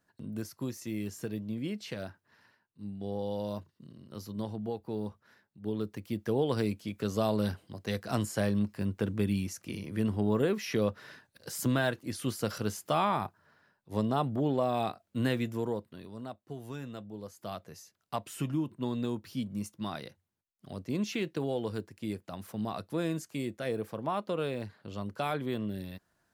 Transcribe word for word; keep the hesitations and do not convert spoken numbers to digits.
дискусії середньовіччя, бо з одного боку були такі теологи, які казали, от як Ансельм Кентерберійський, він говорив, що смерть Ісуса Христа, вона була невідворотною, вона повинна була статись, абсолютну необхідність має. От інші теологи, такі як там Фома Аквінський та й реформатори, Жан Кальвін,